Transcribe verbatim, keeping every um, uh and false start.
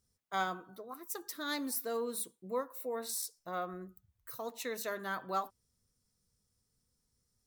Um, lots of times those workforce um, cultures are not well